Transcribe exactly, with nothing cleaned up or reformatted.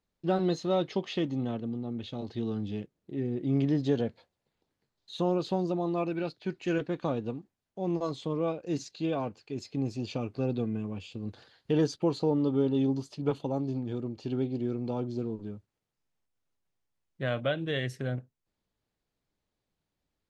Ben mesela çok şey dinlerdim bundan beş altı yıl önce. Ee, İngilizce rap. Sonra son zamanlarda biraz Türkçe rap'e kaydım. Ondan sonra eski artık eski nesil şarkılara dönmeye başladım. Hele spor salonunda böyle Yıldız Tilbe falan dinliyorum. Tribe giriyorum daha güzel oluyor. Ya ben de eskiden